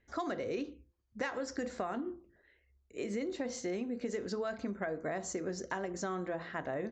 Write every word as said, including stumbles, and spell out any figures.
Comedy, that was good fun. It's interesting because it was a work in progress. It was Alexandra Haddow.